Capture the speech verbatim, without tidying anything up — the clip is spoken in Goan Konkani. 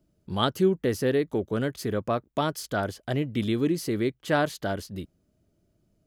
माथ्यू टेसेरे कोकोनट सिरपाक पांच स्टार्स आनी डिलिव्हरी सेवेक चार स्टार्स दी.